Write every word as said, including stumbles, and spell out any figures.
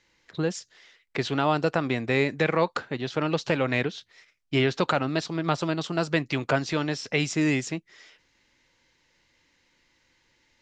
Reckless, que es una banda también de, de rock. Ellos fueron los teloneros y ellos tocaron más o, me- más o menos unas veintiuna canciones A C/D C.